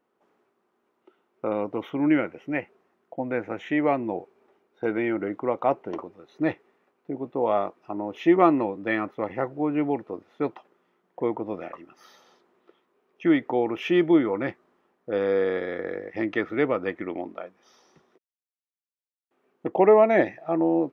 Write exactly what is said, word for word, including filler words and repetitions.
とするにはですね、コンデンサ シーワン の静電容量いくらかということですね。ということはあの シーワン の電圧は ひゃくごじゅうボルト ですよと、こういうことであります。Q イコール シーブイ をね、えー、変形すればできる問題です。これはね、あの